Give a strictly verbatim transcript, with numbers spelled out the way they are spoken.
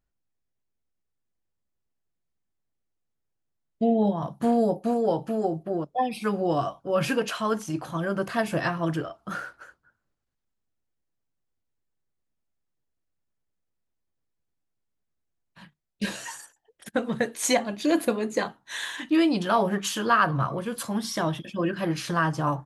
不不不不不，但是我我是个超级狂热的碳水爱好者。怎么讲？这怎么讲？因为你知道我是吃辣的嘛，我是从小学时候我就开始吃辣椒，